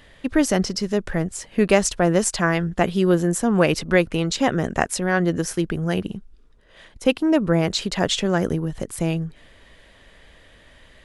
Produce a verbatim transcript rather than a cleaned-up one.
He presented to the prince, who guessed by this time that he was in some way to break the enchantment that surrounded the sleeping lady. Taking the branch, he touched her lightly with it, saying,